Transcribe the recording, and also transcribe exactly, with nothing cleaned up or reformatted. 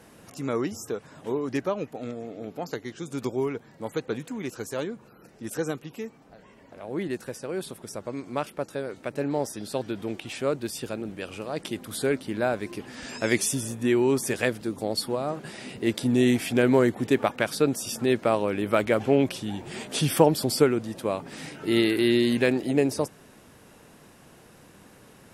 Petit maoïste, au départ on, on, on pense à quelque chose de drôle, mais en fait pas du tout, il est très sérieux, il est très impliqué. Alors oui, il est très sérieux, sauf que ça marche pas, très, pas tellement. C'est une sorte de Don Quichotte, de Cyrano de Bergerac, qui est tout seul, qui est là avec, avec ses idéaux, ses rêves de grand soir, et qui n'est finalement écouté par personne, si ce n'est par les vagabonds qui, qui forment son seul auditoire. Et, et il, a, il a une sorte